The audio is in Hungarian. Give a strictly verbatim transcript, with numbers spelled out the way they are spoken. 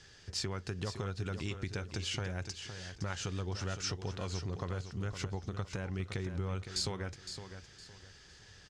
Szóval te gyakorlatilag épített egy saját másodlagos webshopot azoknak a webshopoknak a termékeiből szolgált.